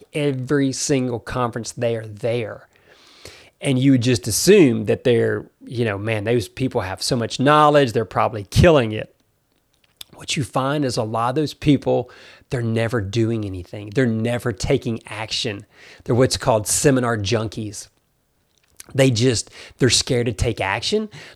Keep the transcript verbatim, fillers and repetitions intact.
every single conference they are there. And you would just assume that they're, you know, man, those people have so much knowledge, they're probably killing it. What you find is a lot of those people, they're never doing anything. They're never taking action. They're what's called seminar junkies. They just, they're scared to take action.